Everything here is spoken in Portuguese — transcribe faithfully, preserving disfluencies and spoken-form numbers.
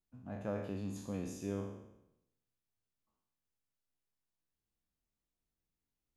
naquela que a gente se conheceu.